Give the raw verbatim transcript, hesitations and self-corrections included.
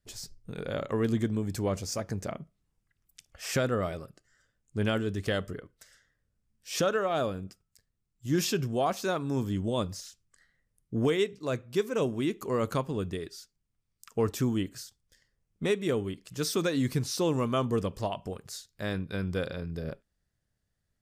just a really good movie to watch a second time. Shutter Island, Leonardo DiCaprio. Shutter Island, you should watch that movie once. Wait, like give it a week or a couple of days. Or two weeks. Maybe a week. Just so that you can still remember the plot points. And, and, uh, and, uh,